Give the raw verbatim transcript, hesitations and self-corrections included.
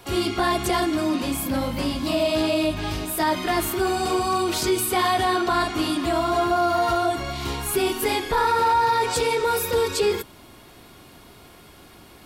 И потянулись новые, сад проснувшийся, аромат и лед. Сердце почему стучит?